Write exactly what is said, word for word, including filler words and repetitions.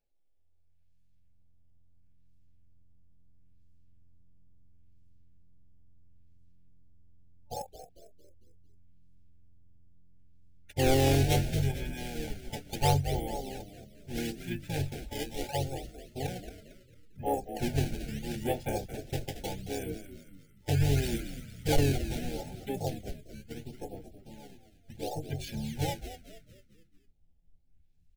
저 같은 경우는 고등학교 그 일층에서 공부를 하고 있었고, 뭐 교복 공부 이학년 했었었는데, 사실 그때 너무 학교 다니고 공부를 했었어가지고 이거 학교 진도